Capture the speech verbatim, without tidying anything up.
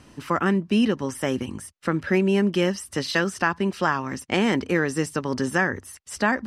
for unbeatable savings. From premium gifts to show-stopping flowers and irresistible desserts, start